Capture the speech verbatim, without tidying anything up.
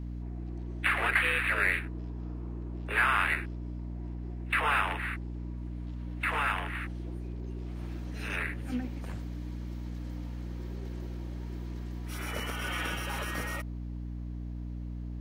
twenty-three, nine, twelve, twelve, six.